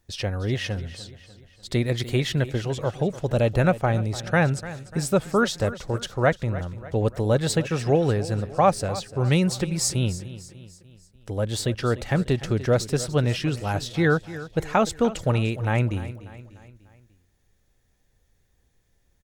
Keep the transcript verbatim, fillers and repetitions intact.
generations. State education officials are hopeful that identifying these trends is the first step towards correcting them, but what the legislature's role is in the process remains to be seen. The legislature attempted to address discipline issues last year with House Bill twenty-eight ninety.